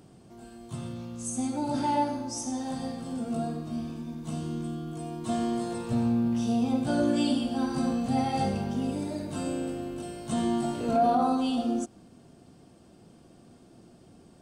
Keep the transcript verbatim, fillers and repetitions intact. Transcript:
Same old house I grew up in. Can't believe I'm back again after all these